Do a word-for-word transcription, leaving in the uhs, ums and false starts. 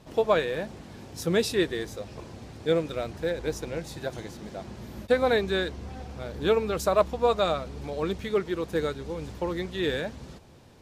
포바의 스매시에 대해서 여러분들한테 레슨을 시작하겠습니다. 최근에 이제 여러분들 사라포바가 뭐 올림픽을 비롯해 가지고 이제 프로 경기에